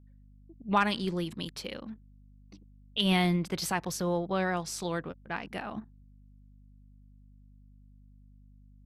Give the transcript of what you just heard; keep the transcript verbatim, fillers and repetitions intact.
why don't you leave me too? And the disciples said, well, where else, Lord, would I go?